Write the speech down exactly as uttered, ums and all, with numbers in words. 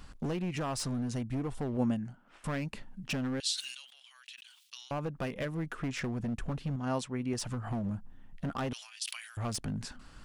Lady Jocelyn is a beautiful woman, frank, generous, noble-hearted, beloved by every creature within twenty miles radius of her home, and idolized by her husband.